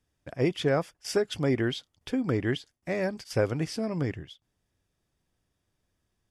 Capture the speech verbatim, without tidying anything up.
H F six meters, two meters, and seventy centimeters.